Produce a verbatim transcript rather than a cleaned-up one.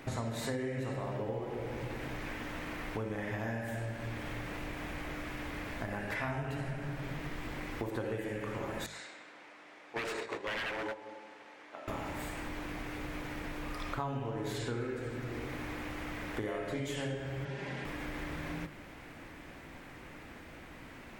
Some sayings of our Lord, we may have an encounter with the living Christ, who is glorified above. Come, Holy Spirit, be our teacher,